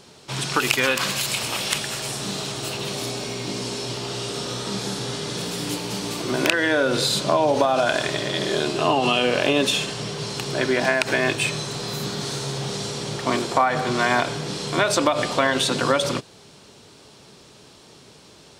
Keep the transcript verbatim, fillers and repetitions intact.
It's pretty good. I mean, there is, oh, about a, I don't know, an inch, maybe a half inch between the pipe and that. And that's about the clearance that the rest of the